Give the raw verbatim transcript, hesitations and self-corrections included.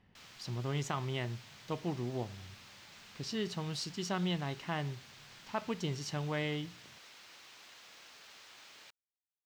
什么东西上面都不如我们。可是从实际上面来看，它不仅是成为